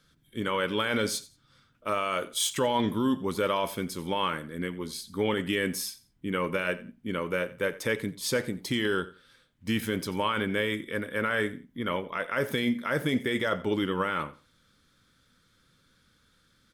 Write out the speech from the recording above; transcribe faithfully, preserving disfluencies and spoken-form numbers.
You know, Atlanta's uh, strong group was that offensive line, and it was going against, you know, that, you know, that, that tech, second tier defensive line. And they, and, and I, you know, I, I think, I think they got bullied around.